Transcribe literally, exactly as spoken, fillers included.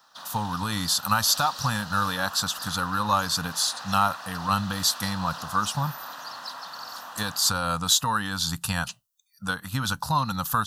full release, and I stopped playing it in early access because I realized that it's not a run-based game like the first one. It's uh, the story is, is he can't. The, he was a clone in the first